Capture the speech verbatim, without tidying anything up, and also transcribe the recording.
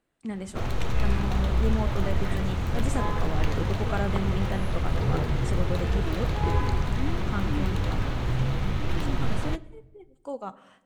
なんでしょう、あのリモートで別に時差とかはあるとどこからでもインターネットがとか仕事できるよっていう環境みたいな、そうなんかそれで向こうが